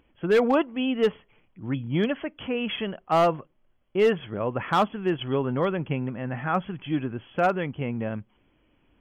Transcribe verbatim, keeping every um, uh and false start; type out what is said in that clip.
So there would be this reunification of Israel, the house of Israel, the northern kingdom, and the house of Judah, the southern kingdom,